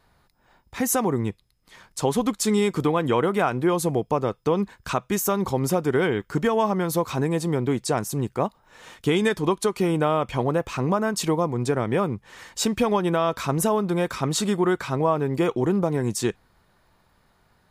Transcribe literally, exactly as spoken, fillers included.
팔삼오육 님, 저소득층이 그동안 여력이 안 되어서 못 받았던 값비싼 검사들을 급여화하면서 가능해진 면도 있지 않습니까? 개인의 도덕적 해이나 병원의 방만한 치료가 문제라면 심평원이나 감사원 등의 감시기구를 강화하는 게 옳은 방향이지